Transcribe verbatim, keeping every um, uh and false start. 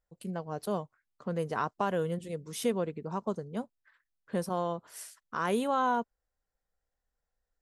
먹힌다고 하죠. 그런데 이제 아빠를 은연중에 무시해버리기도 하거든요. 그래서 아이와